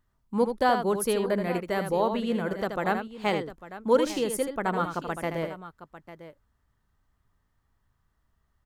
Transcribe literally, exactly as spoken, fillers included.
முக்தா கோட்சேவுடன் நடித்த பாபியின் அடுத்த படம் ஹெல்ப் மொரீஷியஸில் படமாக்கப்பட்டது.